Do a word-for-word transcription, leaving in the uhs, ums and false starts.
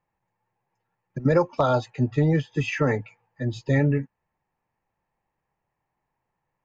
The middle class continues to shrink and standard